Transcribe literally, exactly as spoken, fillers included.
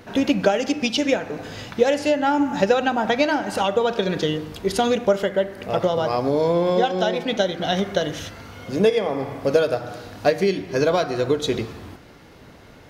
तो ये गाड़ी के पीछे भी ऑटो यार, इसे नाम हैदराबाद नाम हटा के ना इसे ऑटोबाद कर देना चाहिए। It's sound very perfect right, ऑटोबाद। यार तारीफ नहीं तारीफ, आई हिट तारीफ। जिंदगी मामू उधर था। I feel Hyderabad is a good city.